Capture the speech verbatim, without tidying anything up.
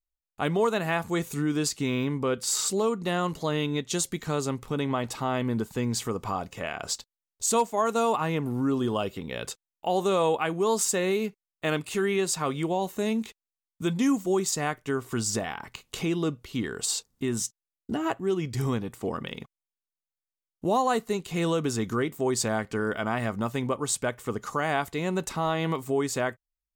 I'm more than halfway through this game, but slowed down playing it just because I'm putting my time into things for the podcast. So far, though, I am really liking it. Although, I will say, and I'm curious how you all think, the new voice actor for Zack, Caleb Pierce, is not really doing it for me. While I think Caleb is a great voice actor, and I have nothing but respect for the craft and the time voice actors